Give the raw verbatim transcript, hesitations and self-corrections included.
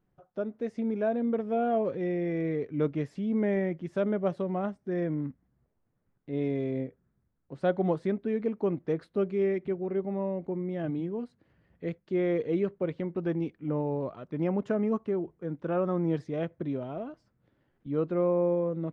bastante similar en verdad. o- eh, lo que sí me quizás me pasó más de, mm, eh, o sea, como siento yo que el contexto que, que ocurrió como con mis amigos es que ellos, por ejemplo, teni- lo, a- tenía muchos amigos que u- entraron a universidades privadas y otros no